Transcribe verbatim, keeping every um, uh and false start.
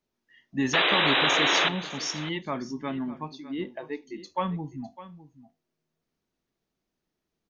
Des accords de passation sont signés par le gouvernement portugais avec les trois mouvements.